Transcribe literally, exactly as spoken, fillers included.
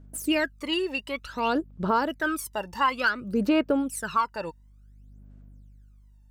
तस्य three wicket हाल भारतं स्पर्धायां विजेतुं सहाकरोत्।